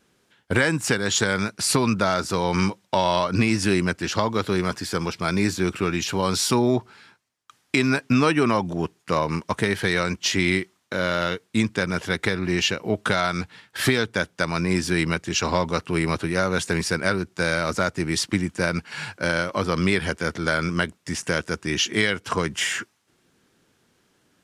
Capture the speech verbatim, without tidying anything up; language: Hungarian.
Rendszeresen szondázom a nézőimet és hallgatóimat, hiszen most már nézőkről is van szó. Én nagyon aggódtam a Kejfej Jancsi internetre kerülése okán, féltettem a nézőimet és a hallgatóimat, hogy elvesztem, hiszen előtte az á té vé Spiriten az a mérhetetlen megtiszteltetés ért, hogy